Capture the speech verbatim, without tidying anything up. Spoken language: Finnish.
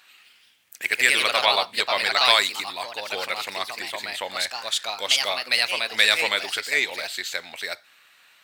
Eikä tietyllä tavalla jopa meillä kaikilla koodarit on aktiivisia somessa, koska, koska meidän, meidän sometukset ei ole siis semmosia,